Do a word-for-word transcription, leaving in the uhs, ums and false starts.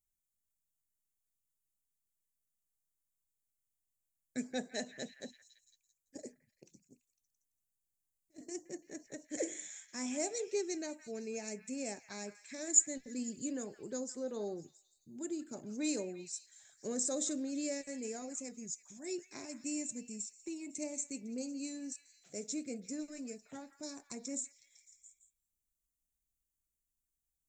I haven't given up on the idea. I constantly, you know, those little, what do you call reels on social media, and they always have these great ideas with these fantastic menus that you can do in your crock pot. I just